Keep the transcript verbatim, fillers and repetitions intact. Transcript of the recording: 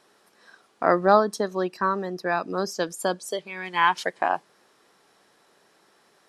are relatively common throughout most of sub-Saharan Africa.